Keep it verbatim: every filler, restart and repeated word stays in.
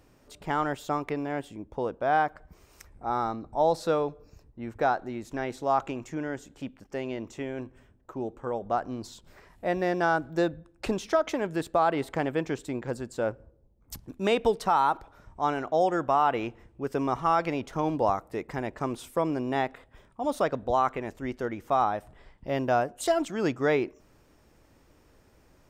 It's countersunk in there, so you can pull it back. Um, also, you've got these nice locking tuners to keep the thing in tune, cool pearl buttons. And then uh, the construction of this body is kind of interesting because it's a maple top on an alder body with a mahogany tone block that kind of comes from the neck, almost like a block in a three thirty-five. And uh, it sounds really great.